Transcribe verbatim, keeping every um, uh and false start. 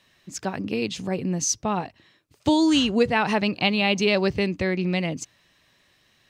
It's got engaged right in this spot, fully without having any idea within thirty minutes.